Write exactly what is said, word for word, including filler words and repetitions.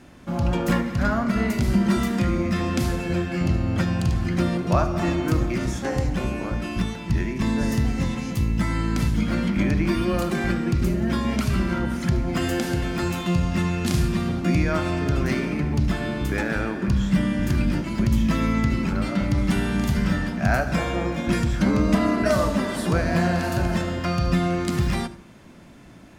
What did Rookie say? What did he say? Beauty was the beginning of fear. We are still able to bear witches, witches around. As opposed to who knows where.